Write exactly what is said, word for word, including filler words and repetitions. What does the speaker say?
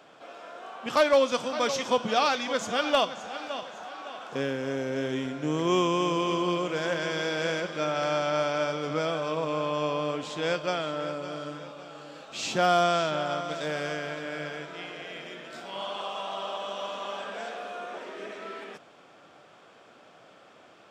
میخوای روزه خون باشی؟ خب یا علی بسم الله. ای نور قلب عاشقم، شمع